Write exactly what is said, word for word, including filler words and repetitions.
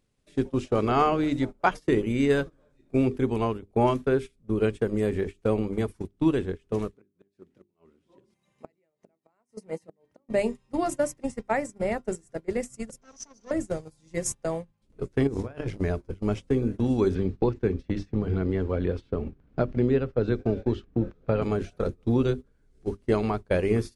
institucional e de parceria com o Tribunal de Contas durante a minha gestão, minha futura gestão na presidência do Tribunal de Justiça. Mariana Travassos mencionou também duas das principais metas estabelecidas para os seus dois anos de gestão. Eu tenho várias metas, mas tem duas importantíssimas na minha avaliação. A primeira é fazer concurso público para a magistratura, porque há uma carência